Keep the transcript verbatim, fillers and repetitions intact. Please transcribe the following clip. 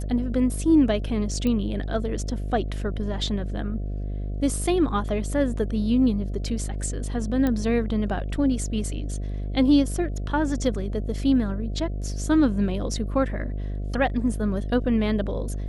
artifacts and have been seen by Canestrini and others to fight for possession of them. This same author says that the union of the two sexes has been observed in about twenty species, and he asserts positively that the female rejects some of the males who court her, threatens them with open mandibles,